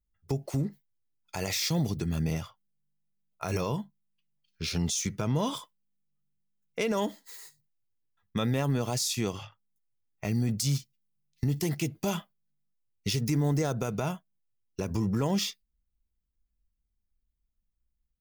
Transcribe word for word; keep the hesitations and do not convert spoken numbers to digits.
beaucoup à la chambre de ma mère. Alors, je ne suis pas mort? Eh non! Ma mère me rassure. Elle me dit, ne t'inquiète pas. J'ai demandé à Baba, la boule blanche,